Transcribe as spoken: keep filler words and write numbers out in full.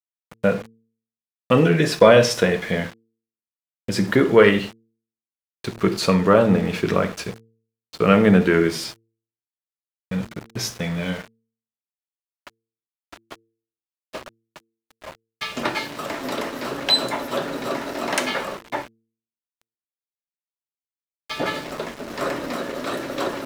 that under this bias tape here is a good way to put some branding if you'd like to. So what I'm going to do is I'm going to put this thing there.